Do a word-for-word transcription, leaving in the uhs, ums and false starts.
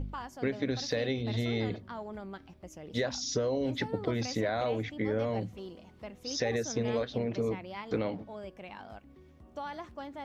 Prefiro série de, de ação, tipo policial, espião. Série assim não gosto muito, não.